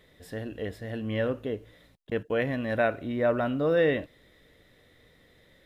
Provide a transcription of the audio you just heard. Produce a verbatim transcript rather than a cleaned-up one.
Ese es el, ese es el miedo que, que puede generar. Y hablando de,